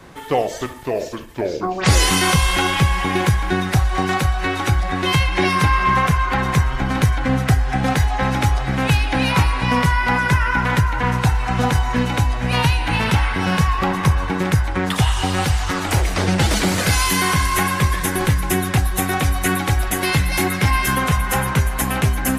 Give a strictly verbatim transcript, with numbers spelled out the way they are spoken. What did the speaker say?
Top, top, top.